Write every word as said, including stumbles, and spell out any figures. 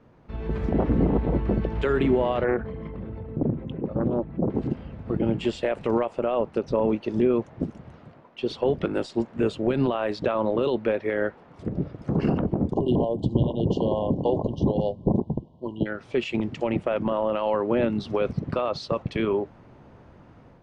dirty water. I don't know. We're gonna just have to rough it out. That's all we can do. Just hoping this this wind lies down a little bit here. Pretty hard to manage uh, boat control when you're fishing in twenty-five mile an hour winds with gusts up to